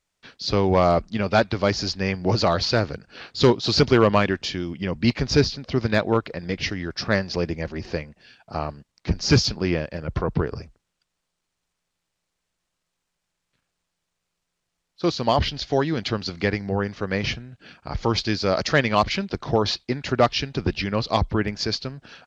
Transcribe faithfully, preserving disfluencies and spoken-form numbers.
So, uh, you know, that device's name was R seven. So, so simply a reminder to, you know, be consistent through the network and make sure you're translating everything um, consistently and appropriately. So some options for you in terms of getting more information. Uh, first is a, a training option, the course Introduction to the Junos Operating System.